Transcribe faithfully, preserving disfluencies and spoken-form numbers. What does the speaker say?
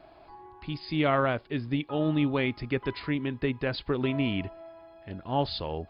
P C R F is the only way to get the treatment they desperately need, and also